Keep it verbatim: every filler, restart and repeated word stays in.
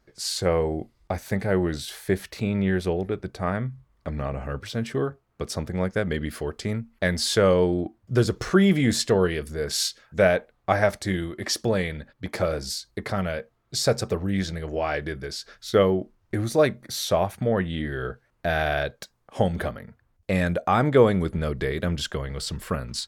So I think I was fifteen years old at the time. I'm not one hundred percent sure, but something like that, maybe fourteen. And so there's a preview story of this that I have to explain because it kind of sets up the reasoning of why I did this. So it was like sophomore year at homecoming, and I'm going with no date. I'm just going with some friends.